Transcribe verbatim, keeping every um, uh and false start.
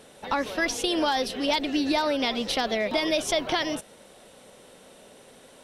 Our first scene was we had to be yelling at each other. Then they said cut and